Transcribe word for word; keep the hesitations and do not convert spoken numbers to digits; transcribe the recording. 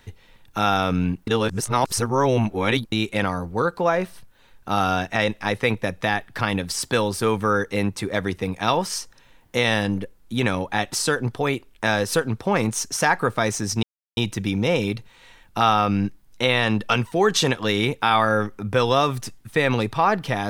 Um, in our work life. Uh, and I think that that kind of spills over into everything else. And, you know, at certain point, uh, certain points, sacrifices need, need to be made. Um, and unfortunately, our beloved family podcast